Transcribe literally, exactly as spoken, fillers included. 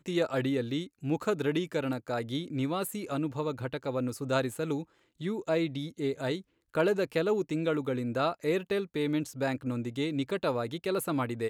ಶಕ್ತಿಯ ಅಡಿಯಲ್ಲಿ ಮುಖ ದೃಢೀಕರಣಕ್ಕಾಗಿ ನಿವಾಸಿ ಅನುಭವ ಘಟಕವನ್ನು ಸುಧಾರಿಸಲು ಯುಐಡಿಎಐ ಕಳೆದ ಕೆಲವು ತಿಂಗಳುಗಳಿಂದ ಏರ್ಟೆಲ್ ಪೇಮೆಂಟ್ಸ್ ಬ್ಯಾಂಕ್ ನೊಂದಿಗೆ ನಿಕಟವಾಗಿ ಕೆಲಸ ಮಾಡಿದೆ.